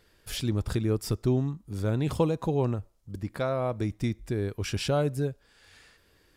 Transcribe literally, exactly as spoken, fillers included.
שלי מתחיל להיות סתום, ואני חולה קורונה. בדיקה ביתית אוששה את זה.